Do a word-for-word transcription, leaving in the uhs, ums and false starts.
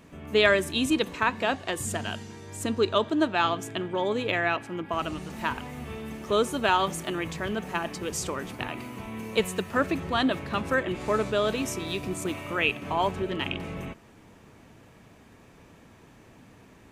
They are as easy to pack up as set up. Simply open the valves and roll the air out from the bottom of the pad. Close the valves and return the pad to its storage bag. It's the perfect blend of comfort and portability so you can sleep great all through the night.